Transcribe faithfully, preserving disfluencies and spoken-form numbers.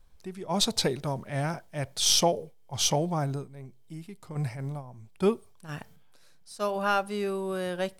Det vi også har talt om er, at sorg og sorgvejledning ikke kun handler om død. Nej. Sorg har vi jo øh, rigtig